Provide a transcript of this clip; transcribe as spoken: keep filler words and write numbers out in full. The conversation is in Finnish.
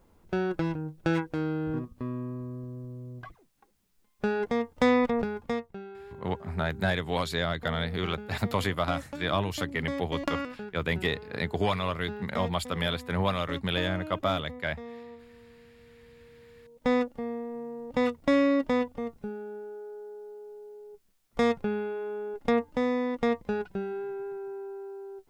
Näiden vuosien aikana niin yllättäen tosi vähän, alussakin niin puhuttu jotenkin niin kuin huonolla rytmi, omasta mielestäni huonolla rytmillä ei ainakaan päällekkäin.